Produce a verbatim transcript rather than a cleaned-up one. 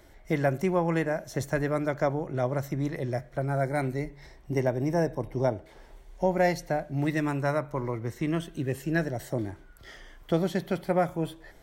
En la antigua bolera se está llevando a cabo la obra civil en la explanada grande de la Avenida de Portugal, obra esta muy demandada por los vecinos y vecinas de la zona. Todos estos trabajos